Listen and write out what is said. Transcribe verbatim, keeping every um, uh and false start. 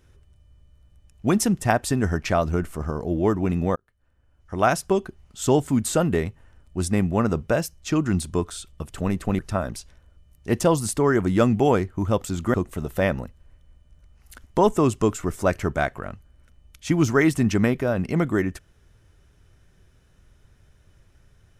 Winsome taps into her childhood for her award-winning work. Her last book, Soul Food Sunday, was named one of the best children's books of twenty twenty Times. It tells the story of a young boy who helps his grandmother cook for the family. Both those books reflect her background. She was raised in Jamaica and immigrated to